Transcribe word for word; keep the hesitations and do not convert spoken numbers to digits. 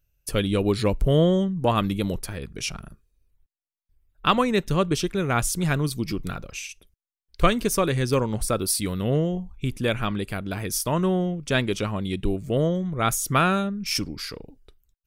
ایتالیا و ژاپن با همدیگه متحد بشن. اما این اتحاد به شکل رسمی هنوز وجود نداشت. تا اینکه سال هزار و نهصد و سی و نه هیتلر حمله کرد لهستان و جنگ جهانی دوم رسما شروع شد.